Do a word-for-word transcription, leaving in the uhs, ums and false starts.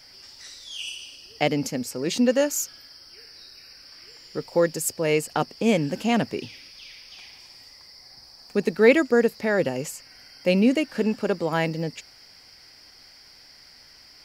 Ed and Tim's solution to this? Record displays up in the canopy. With the greater bird of paradise, they knew they couldn't put a blind in a